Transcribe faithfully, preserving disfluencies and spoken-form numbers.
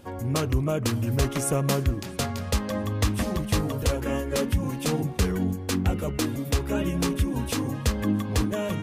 Madu madu limekisa madu. Chuchu daganga chuchu mpeu. Akabubu mokali mu chuchu.